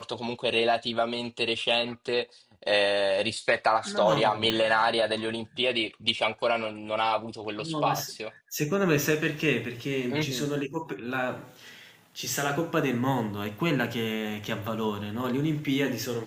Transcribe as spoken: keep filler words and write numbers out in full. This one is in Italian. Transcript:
comunque relativamente recente eh, rispetto alla storia No, millenaria delle Olimpiadi, dice ancora non, non ha avuto quello no, ma s- spazio. secondo me sai perché? Perché ci Mhm. sono le coppe, la- ci sta la Coppa del Mondo, è quella che, che ha valore, no? Le Olimpiadi sono